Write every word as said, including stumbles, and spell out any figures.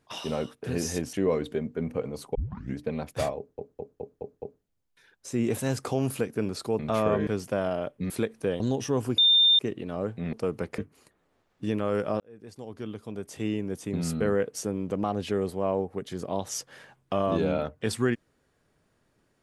you know, his, his duo has been been put in the squad, who's been left out. Oh, oh, oh, oh, oh. See, if there's conflict in the squad, um, because they're inflicting, I'm not sure if we can get, you know, mm. though, because, you know, uh, it's not a good look on the team, the team mm. spirits, and the manager as well, which is us. Um, yeah, it's really